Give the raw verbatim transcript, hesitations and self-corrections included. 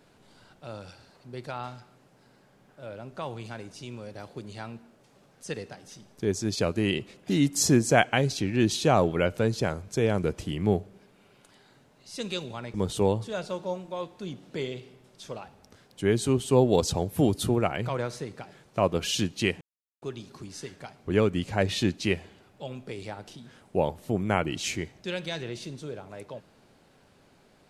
呃，要甲呃，咱教会兄弟姊妹来分享这个代志。这也是小弟第一次在安息日下午来分享这样的题目。圣经有安尼这么说，主耶稣讲，我对父出来。主耶稣说，我从父出来，到了世界，到了世界，我离开世界，我又离开世界，往父那去，往父那里去。对咱今日信主的人来讲，